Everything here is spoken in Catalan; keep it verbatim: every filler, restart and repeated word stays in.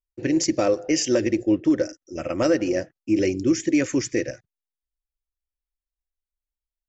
principal és l'agricultura, la ramaderia i la indústria fustera.